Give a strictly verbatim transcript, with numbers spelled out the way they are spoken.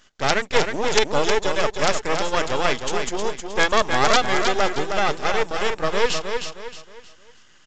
કારણ કે હું જે કોલેજ અને અભ્યાસક્રમોમાં જવા ઈચ્છું છું તેમાં મારા મેળવેલા ગુણના આધારે મને પ્રવેશ